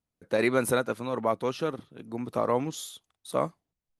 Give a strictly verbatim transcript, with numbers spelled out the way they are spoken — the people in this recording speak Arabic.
تقريبا سنة ألفين وأربعتاشر الجون بتاع راموس، صح؟